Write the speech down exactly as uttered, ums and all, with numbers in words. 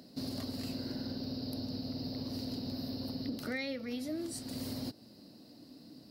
Gray reasons?